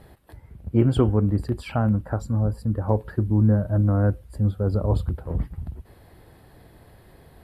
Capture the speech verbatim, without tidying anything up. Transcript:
Ebenso wurden die Sitzschalen und Kassenhäuschen der Haupttribüne erneuert beziehungsweise ausgetauscht.